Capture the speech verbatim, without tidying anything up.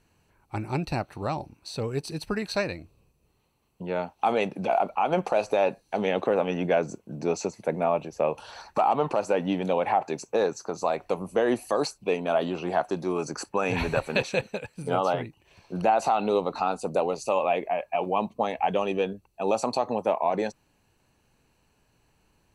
an untapped realm. So it's it's pretty exciting. Yeah, I mean, I'm impressed that, I mean, of course, I mean, you guys do assistive technology, so, but I'm impressed that you even know what haptics is, because like the very first thing that I usually have to do is explain the definition. You know, like right. That's how new of a concept that was. So like I, at one point, I don't even, unless I'm talking with the audience,